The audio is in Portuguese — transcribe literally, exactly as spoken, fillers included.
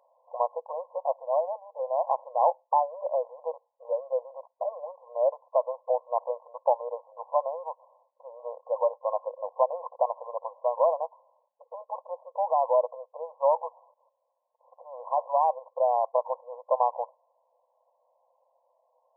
Uma sequência, afinal ele é líder, né? Afinal, ainda é líder e ainda é líder com muitos méritos, está dois pontos na frente do Palmeiras e do Flamengo, que, que agora estão na frente, o Flamengo que está na segunda posição agora, né? E tem por que se empolgar agora, tem três jogos que, razoáveis para conseguir retomar a confiança.